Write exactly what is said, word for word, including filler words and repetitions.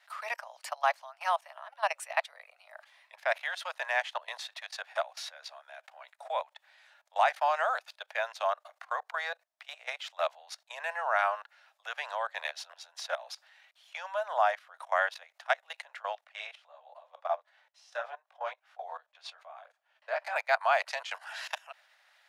critical to lifelong health, and I'm not exaggerating here. In fact, here's what the National Institutes of Health says on that point. Quote, life on Earth depends on appropriate pH levels in and around living organisms and cells. Human life requires a tightly controlled pH level of about seven point four to survive. That kind of got my attention.